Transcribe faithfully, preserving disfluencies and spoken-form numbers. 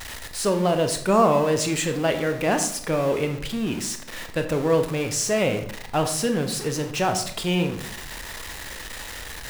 So let us go, as you should let your guests go, in peace, that the world may say, Alcinous is a just king.